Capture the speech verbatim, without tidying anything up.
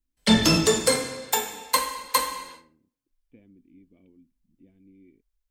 تعمل ايه بقى، يعني